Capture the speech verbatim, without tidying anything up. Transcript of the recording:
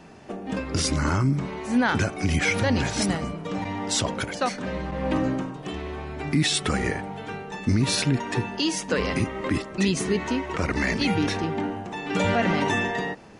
Znam, Znam da ništa, da ništa ne znam. Sokrat. Sokrat. Isto je misliti, Isto je i biti. Misliti, Parmenid. I biti. Parmenid.